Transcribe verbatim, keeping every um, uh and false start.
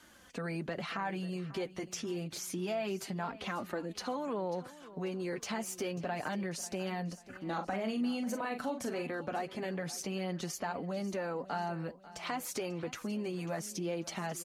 Three, but how do you get the T H C A to not count for the total when you're testing? But I understand, not by any means am I a cultivator, but I can understand just that window of testing between the U S D A test